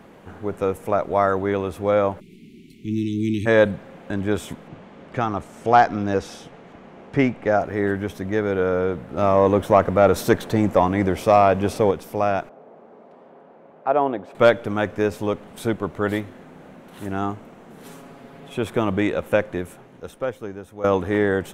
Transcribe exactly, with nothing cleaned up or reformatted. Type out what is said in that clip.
with a flat wire wheel as well. And then I went ahead and just kind of flattened this peak out here just to give it a, oh, it looks like about a sixteenth on either side, just so it's flat. I don't expect to make this look super pretty, you know. It's just going to be effective, especially this weld here. It's